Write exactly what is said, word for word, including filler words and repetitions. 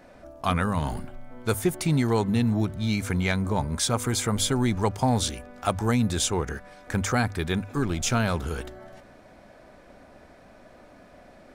On her own, the fifteen-year-old Ninh Woot Yi from Yangon suffers from cerebral palsy, a brain disorder contracted in early childhood.